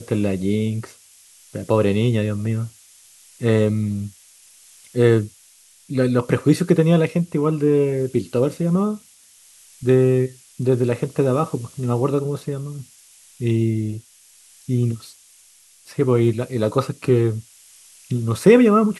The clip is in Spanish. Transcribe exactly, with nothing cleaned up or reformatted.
Esta es la Jinx. La pobre niña, Dios mío. Em, eh, lo- los prejuicios que tenía la gente igual de Piltover se llamaba. De, desde la gente de abajo, pues, no me acuerdo cómo se llamaba. Y, y no sé, pues, y la, y la cosa es que, no sé, me llamaba mucho